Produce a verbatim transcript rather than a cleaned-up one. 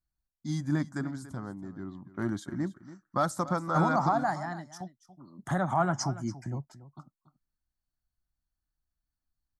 iyi dileklerimizi temenni ediyoruz. Öyle söyleyeyim. Verstappen'le alakalı... Ama hala yani çok... Perez hala çok iyi pilot.